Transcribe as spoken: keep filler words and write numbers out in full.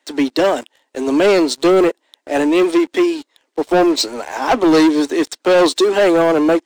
to be done. And the man's doing it at an M V P performance. And I believe if, if the Pels do hang on and make